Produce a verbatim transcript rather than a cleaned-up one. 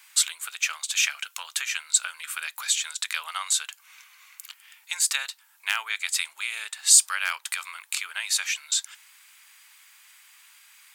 jostling for the chance to shout at politicians, only for their questions to go unanswered. Instead, now we are getting weird, spread-out government Q and A sessions,